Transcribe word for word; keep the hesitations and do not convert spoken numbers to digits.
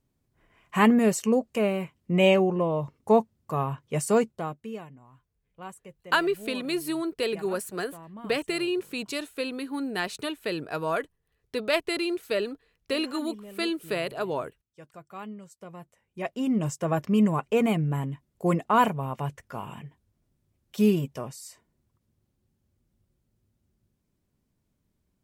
Hän myös lukee, neuloo, kokkaa ja soittaa pianoa. आमी फिल्मी जून तेलुगुस मज बेहतरीन feature film हुंद national film award तो बेहतरीन film तेलुगुक film fair award jotka kannustavat ja innostavat minua enemmän kuin arvaavatkaan. Kiitos.